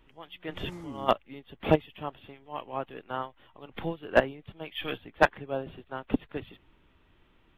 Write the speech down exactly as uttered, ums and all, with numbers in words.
Once you get into the corner, you need to place your trampoline right where I do it now. I'm going to pause it there. You need to make sure it's exactly where this is now, because it's